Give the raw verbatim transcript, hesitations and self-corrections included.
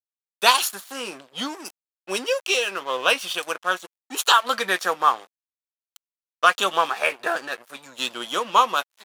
That's the thing. You, when you get in a relationship with a person, you stop looking at your mama like your mama hadn't done nothing for you. You know, your mama